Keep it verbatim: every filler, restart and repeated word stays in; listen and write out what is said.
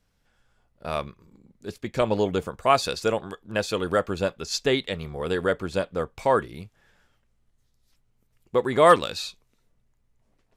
Um, it's become a little different process. They don't necessarily represent the state anymore. They represent their party. But regardless,